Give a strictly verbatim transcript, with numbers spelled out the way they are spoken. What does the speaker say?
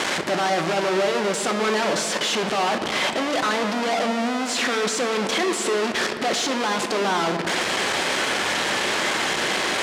That I have run away with someone else, she thought, and the idea amused her so intensely that she laughed aloud.